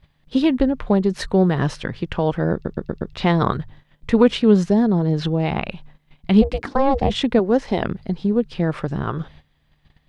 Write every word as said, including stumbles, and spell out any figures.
He had been appointed schoolmaster, he told her, town, to which he was then on his way, and he declared they should go with him, and he would care for them.